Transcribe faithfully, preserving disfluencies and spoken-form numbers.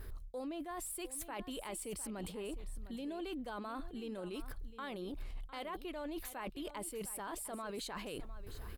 Omega six fatty ॲसिड्समध्ये linoleic gamma linoleic आणि arachidonic fatty ॲसिड्सचा समावेश आहे.